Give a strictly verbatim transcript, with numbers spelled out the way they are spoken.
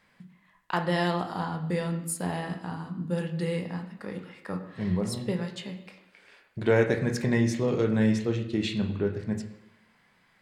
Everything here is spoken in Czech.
Adele a Beyoncé a Birdie a takových jako Výborně. Zpěvaček. Kdo je technicky nejslo, nejsložitější, nebo kdo je technicky